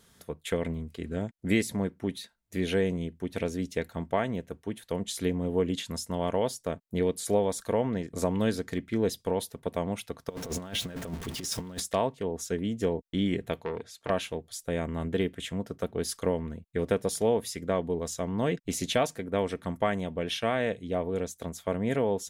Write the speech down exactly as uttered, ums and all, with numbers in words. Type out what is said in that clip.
вот черненький, да. Весь мой путь движения и путь развития компании — это путь в том числе и моего личностного роста. И вот слово «скромный» за мной закрепилось просто потому, что кто-то, знаешь, на этом пути со мной сталкивался, видел и такой спрашивал постоянно: Андрей, почему ты такой скромный? И вот это слово всегда было со мной. И сейчас, когда уже компания большая, я вырос, трансформировался,